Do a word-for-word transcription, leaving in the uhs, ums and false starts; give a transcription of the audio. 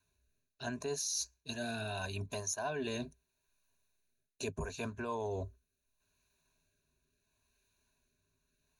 Antes era impensable que, por ejemplo,